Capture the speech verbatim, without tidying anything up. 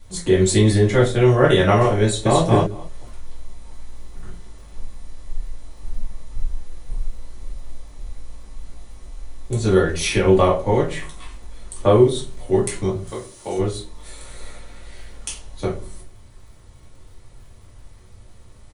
This game seems interesting already, and I'm not even started. It's a very chilled out porch. Pose, porch, pose. So.